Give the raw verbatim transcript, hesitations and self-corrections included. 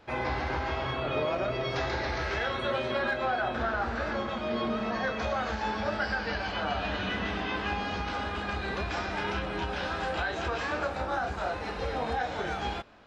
Agora. Temos o velocidade agora para recuar o ponta-cabeça. A escolhida da fumaça detém o recorde.